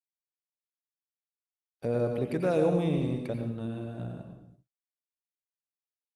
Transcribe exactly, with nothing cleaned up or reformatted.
آه، قبل كده يومي كان آه،